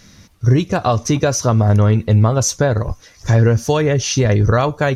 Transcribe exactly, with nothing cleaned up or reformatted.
Rika altigas la manojn en malespero, kaj refoje ŝiaj raŭkaj